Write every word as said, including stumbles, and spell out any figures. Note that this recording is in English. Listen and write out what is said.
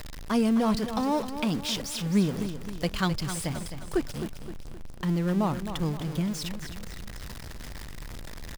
I am not at all anxious, really, the Countess said, quickly, and the remark told against her.